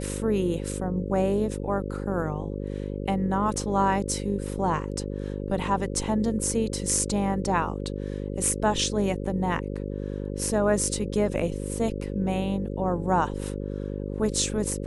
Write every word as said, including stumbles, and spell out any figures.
free from wave or curl, and not lie too flat, but have a tendency to stand out, especially at the neck, so as to give a thick mane or ruff, which was